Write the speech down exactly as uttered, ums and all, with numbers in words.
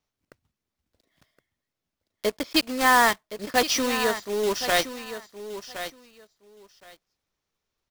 Это фигня, не хочу ее слушать.